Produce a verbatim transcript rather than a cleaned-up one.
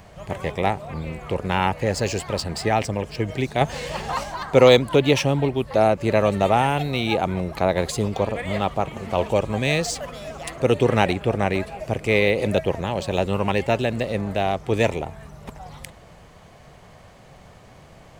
perquè, clar, tornar a fer assajos presencials amb el que això implica, però hem, tot i això hem volgut tirar-ho endavant i amb cada que sigui un cor, una part del cor només, però tornar-hi, tornar-hi, perquè hem de tornar, o sigui, la normalitat hem de, hem de poder-la.